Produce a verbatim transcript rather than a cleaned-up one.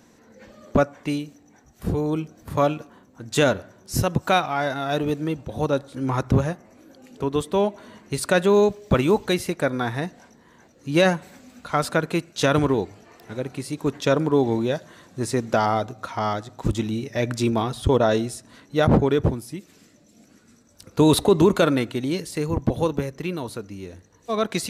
पत्ती, फूल, फल, जड़, सबका आयुर्वेद में बहुत महत्व है। तो दोस्तों इसका जो प्रयोग कैसे करना है, यह खास करके चर्म रोग, अगर किसी को चर्म रोग हो गया जैसे दाद, खाज, खुजली, एक्जिमा, सोराइस या फोड़े फुंसी, तो उसको दूर करने के लिए सेहूर बहुत बेहतरीन औषधि है। तो अगर किसी